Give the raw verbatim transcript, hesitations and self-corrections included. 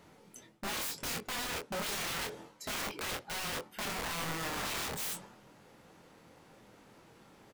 Most people will take it out from our lives.